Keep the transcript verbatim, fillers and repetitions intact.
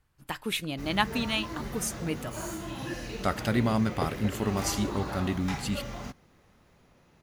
Tak už mě nenapínej a pust mi to. Tak tady máme pár informací o kandidujících